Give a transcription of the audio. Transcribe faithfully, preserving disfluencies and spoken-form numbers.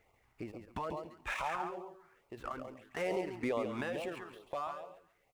His abundant power, his understanding is beyond measure, verse five.